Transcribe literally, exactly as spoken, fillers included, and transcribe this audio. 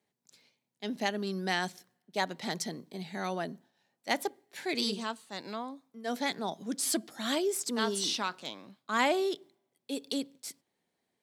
amphetamine, meth, gabapentin, and heroin. That's a pretty... Do we have fentanyl? No fentanyl, which surprised me. That's shocking. I... It... it